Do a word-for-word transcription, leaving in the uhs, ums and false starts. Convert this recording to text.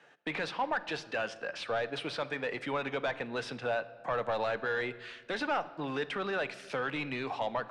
Because Hallmark just does this, right? This was something that if you wanted to go back and listen to that part of our library, there's about literally like thirty new Hallmark